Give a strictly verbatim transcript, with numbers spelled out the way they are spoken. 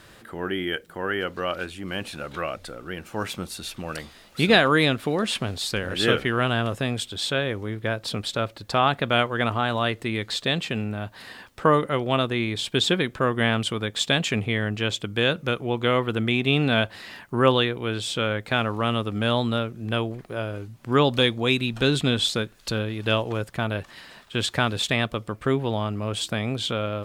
Corey, Corey, I brought, as you mentioned, I brought uh, reinforcements this morning. You so. got reinforcements there, I so do. If you run out of things to say, we've got some stuff to talk about. We're going to highlight the extension, uh, pro, uh, one of the specific programs with extension here in just a bit, but we'll go over the meeting. Uh, really, it was uh, kind of run-of-the-mill, no, no uh, real big weighty business that uh, you dealt with, kind of just kind of stamp of approval on most things. Uh,